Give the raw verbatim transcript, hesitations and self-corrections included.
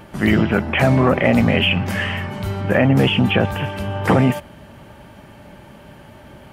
View the camera animation. The animation just twenty